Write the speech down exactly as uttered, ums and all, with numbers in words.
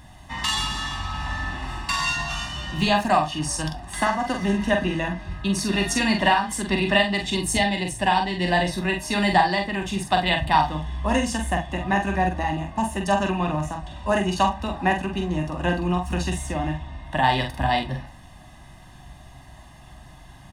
Via Frocis, sabato venti aprile. Insurrezione trans per riprenderci insieme le strade della resurrezione dall'eterocis patriarcato. Ore diciassette, metro Gardenia, passeggiata rumorosa. Ore diciotto, metro Pigneto, raduno, processione. Pride Pride.